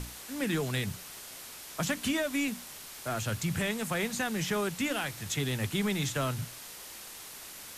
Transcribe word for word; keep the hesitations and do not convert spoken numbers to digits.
en million ind. Og så giver vi altså de penge fra indsamlingsshowet direkte til energiministeren.